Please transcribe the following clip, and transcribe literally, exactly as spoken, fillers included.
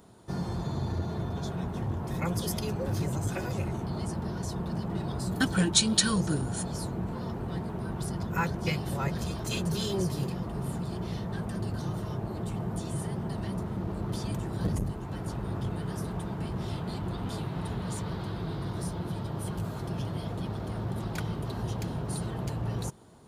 Francuski mów je zasraje. Approaching toll booth. Опять платите деньги.